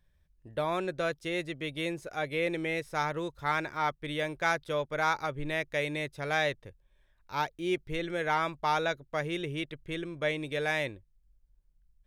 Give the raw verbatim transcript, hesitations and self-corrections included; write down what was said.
Don द chase begins अगेनमे Shahrukh Khan आ प्रियंका चोपड़ा अभिनय कयने छलथि आ ई फिल्म रामपालक पहिल हिट फिल्म बनि गेलनि।